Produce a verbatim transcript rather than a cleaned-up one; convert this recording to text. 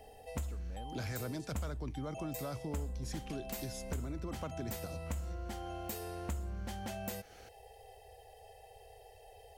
las herramientas para continuar con el trabajo que, insisto, es permanente por parte del Estado.